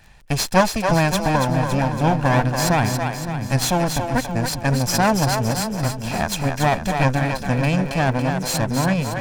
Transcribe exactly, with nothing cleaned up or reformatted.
A stealthy glance below revealed no guard in sight, and so with the quickness and the soundlessness of cats we dropped together into the main cabin of the submarine.